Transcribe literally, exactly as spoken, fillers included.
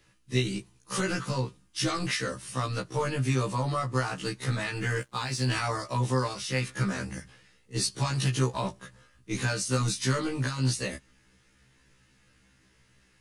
the critical juncture from the point of view of Omar Bradley, Commander Eisenhower, overall Chafe Commander, is Pointe du Hoc, because those German guns there,